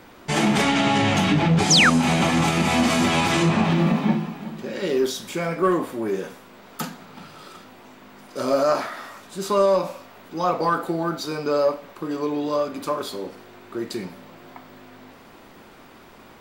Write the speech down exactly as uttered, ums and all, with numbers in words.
Okay, there's some China Grove for you. Uh, just uh, a lot of bar chords and uh, pretty little uh, guitar solo. Great tune.